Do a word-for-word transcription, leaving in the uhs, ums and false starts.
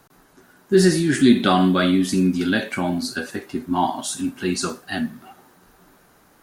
This is usually done by using the electron's effective mass in place of m.